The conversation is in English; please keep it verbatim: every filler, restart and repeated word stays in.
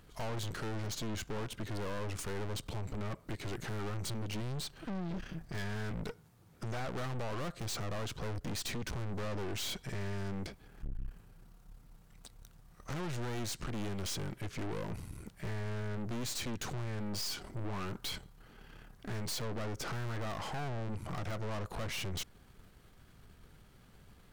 always encourage us to do sports because they're always afraid of us plumping up because it kind of runs in the genes. Mm-hmm. And that round ball ruckus, I'd always play with these two twin brothers, and I was raised pretty innocent, if you will, and these two twins weren't. And so by the time I got home, I'd have a lot of questions.